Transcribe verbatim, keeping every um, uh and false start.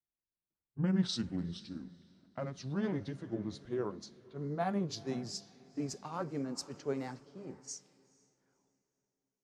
Many siblings do. And it's really difficult as parents to manage these, these arguments between our kids.